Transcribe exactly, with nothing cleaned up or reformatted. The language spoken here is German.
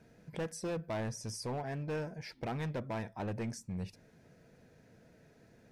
Plätze bei Saisonende sprangen dabei allerdings nicht.